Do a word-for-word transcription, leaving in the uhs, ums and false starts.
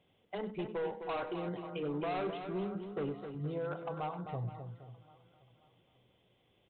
and people are in a large green space near a mountain.